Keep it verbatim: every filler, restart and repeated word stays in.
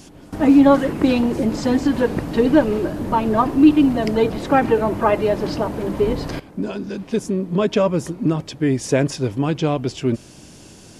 Uh, you know, being insensitive to them by not meeting them. They described it on Friday as a slap in the face. No, listen, my job is not to be sensitive. My job is to